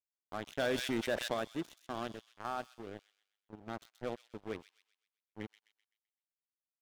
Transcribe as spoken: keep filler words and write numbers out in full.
I showed you that by this kind of hard work we must help the weak.